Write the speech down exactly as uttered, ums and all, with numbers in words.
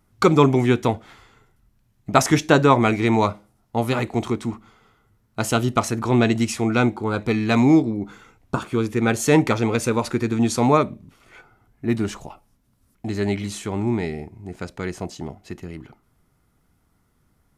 comme dans le bon vieux temps. Parce que je t'adore malgré moi, envers et contre tout. Asservi par cette grande malédiction de l'âme qu'on appelle l'amour, ou par curiosité malsaine, car j'aimerais savoir ce que t'es devenu sans moi. Les deux, je crois. Les années glissent sur nous, mais n'effacent pas les sentiments. C'est terrible.